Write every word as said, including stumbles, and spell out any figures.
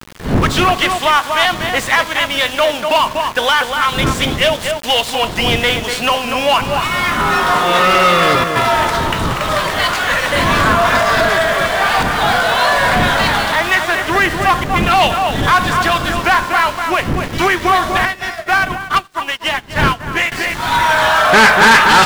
But you don't get fly, fam. It's evident in a known bump. The last time they seen ill floss on D N A was known one. And this is three fucking oh. I just killed this background quick. Three words to end this battle. I'm from the Yak Town, bitch.